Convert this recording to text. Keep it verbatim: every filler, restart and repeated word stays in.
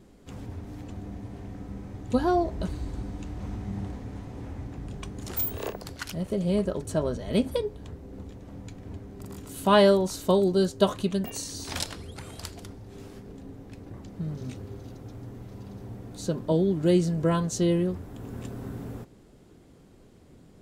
Well, anything here that'll tell us anything? Files, folders, documents. Hmm. Some old Raisin Bran cereal.